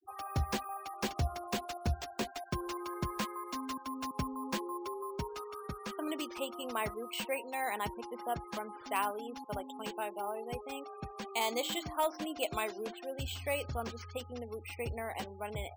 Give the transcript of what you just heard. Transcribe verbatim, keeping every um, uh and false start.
I'm going to be taking my root straightener, and I picked this up from Sally's for like twenty-five dollars, I think. And this just helps me get my roots really straight, so I'm just taking the root straightener and running it